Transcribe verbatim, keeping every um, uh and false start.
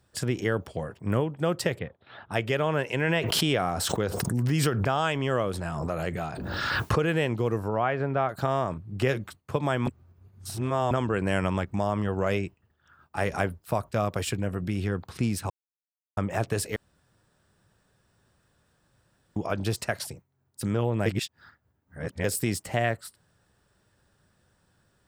to the airport. No, no ticket. I get on an internet kiosk with, these are dime euros now that I got. Put it in, go to Verizon dot com, get, put my mom number in there. And I'm like, Mom, you're right. I, I fucked up. I should never be here. Please help. I'm at this airport. I'm just texting. It's the middle of the night. Right? It's these texts.